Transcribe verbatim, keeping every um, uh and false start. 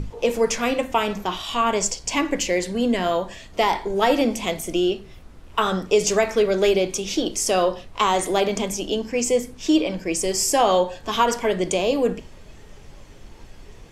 If we're trying to find the hottest temperatures, we know that light intensity um, is directly related to heat. So as light intensity increases, heat increases. So the hottest part of the day would be